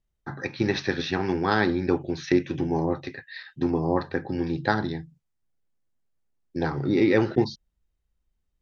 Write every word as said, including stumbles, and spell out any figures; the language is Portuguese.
Aqui nesta região não há ainda o conceito de uma horta, de uma horta comunitária. Não, é é um conceito.